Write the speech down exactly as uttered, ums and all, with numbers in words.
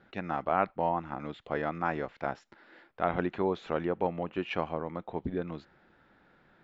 که نبرد با آن هنوز پایان نیافته است، در حالی که استرالیا با موج چهارم کووید نوزده